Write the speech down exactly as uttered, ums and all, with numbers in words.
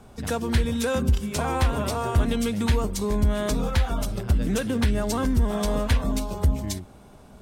A couple million lucky, ah. Money make the work go round. You know do me, I want more.